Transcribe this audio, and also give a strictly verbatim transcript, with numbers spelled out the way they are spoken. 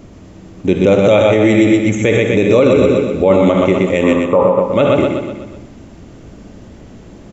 The data heavily affect the dollar, bond market, and stock market.